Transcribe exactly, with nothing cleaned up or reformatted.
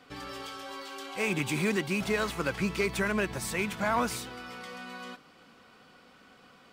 Hey, did you hear the details for the P K tournament at the Sage Palace?